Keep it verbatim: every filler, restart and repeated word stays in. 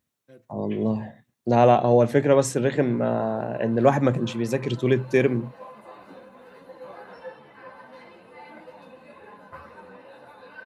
والله لا لا هو الفكرة بس الرخم آه، ان الواحد ما كانش بيذاكر طول الترم.